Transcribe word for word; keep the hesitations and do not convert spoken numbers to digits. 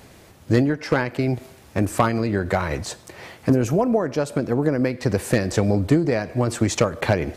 then your tracking, and finally your guides. And there's one more adjustment that we're going to make to the fence, and we'll do that once we start cutting.